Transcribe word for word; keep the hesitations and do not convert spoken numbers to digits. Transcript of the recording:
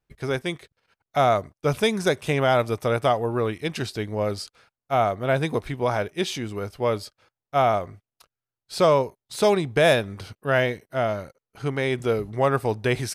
because I think um, the things that came out of it that I thought were really interesting was, um, and I think what people had issues with was, um, so Sony Bend, right, uh, who made the wonderful Days